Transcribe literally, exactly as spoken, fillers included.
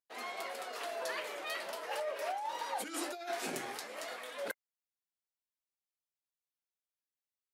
Tusen takk!